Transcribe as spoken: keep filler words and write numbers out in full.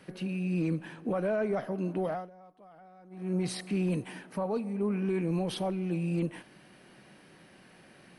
اليتيم ولا يحض على طعام المسكين فويل للمصلين